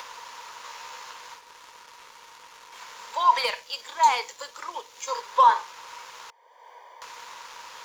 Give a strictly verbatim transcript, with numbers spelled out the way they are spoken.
Воблер играет в игру чурбан.